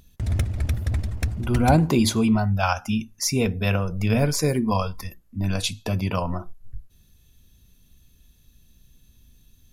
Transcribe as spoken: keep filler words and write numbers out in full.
Durante i suoi mandati si ebbero diverse rivolte nella città di Roma.